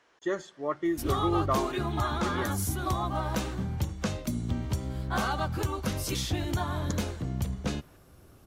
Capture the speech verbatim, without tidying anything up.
Just what is the rule down in India? А вокруг тишина.